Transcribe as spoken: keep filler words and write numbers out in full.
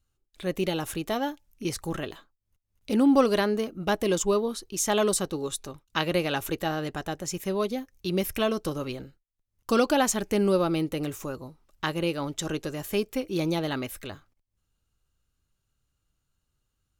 Retira la fritada y escúrrela. En un bol grande, bate los huevos y sálalos a tu gusto. Agrega la fritada de patatas y cebolla y mézclalo todo bien. Coloca la sartén nuevamente en el fuego. Agrega un chorrito de aceite y añade la mezcla.